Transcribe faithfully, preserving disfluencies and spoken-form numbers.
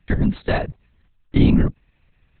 instead being